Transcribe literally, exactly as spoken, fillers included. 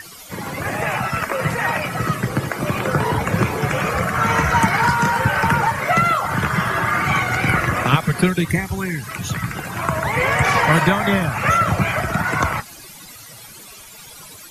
Opportunity Cavaliers. Ordonez.